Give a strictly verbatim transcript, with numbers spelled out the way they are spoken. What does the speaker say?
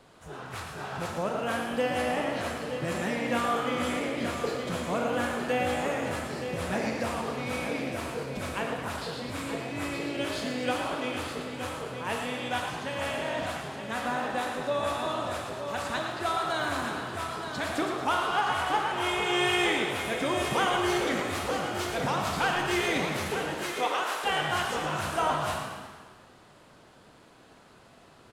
قرنده به میدانی قرنده به میدانی الحشیر شیرانی علی وقت نبردن و حسن جانم چه تو پانی چه تو پانی به پا کردی تو حق مصطفی